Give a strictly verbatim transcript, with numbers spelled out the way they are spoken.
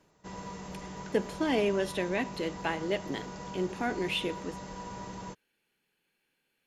The play was directed by Lipman in partnership with